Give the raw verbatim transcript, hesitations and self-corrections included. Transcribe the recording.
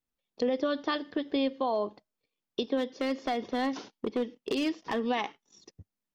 The little town quickly evolved into a trade center between east and west.